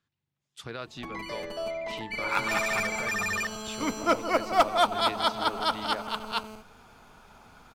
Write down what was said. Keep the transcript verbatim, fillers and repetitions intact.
回到基本功，体罚是以前的概念的篮球，然后开始慢慢的练肌肉的力量。